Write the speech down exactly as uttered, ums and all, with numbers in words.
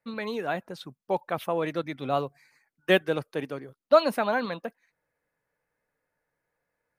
Bienvenida a este su podcast favorito titulado Desde los Territorios, donde semanalmente